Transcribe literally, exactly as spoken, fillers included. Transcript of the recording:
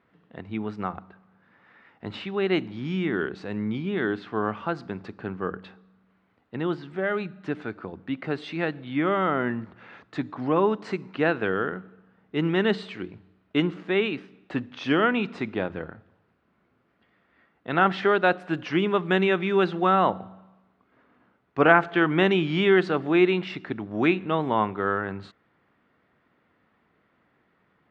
and he was not. And she waited years and years for her husband to convert. And it was very difficult because she had yearned to grow together in ministry, in faith, to journey together. And I'm sure that's the dream of many of you as well. But after many years of waiting, she could wait no longer, and